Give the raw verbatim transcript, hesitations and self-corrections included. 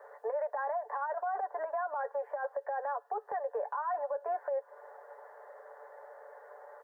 ನೀಡಿದ್ದಾರೆ. ಧಾರವಾಡ ಜಿಲ್ಲೆಯ ಮಾಜಿ ಶಾಸಕನ ಪುತ್ರನಿಗೆ ಆ ಯುವತಿ ಫೇಸ್